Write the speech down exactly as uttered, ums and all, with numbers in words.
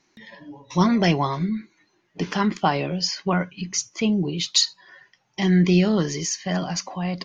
One by one, the campfires were extinguished and the oasis fell as quiet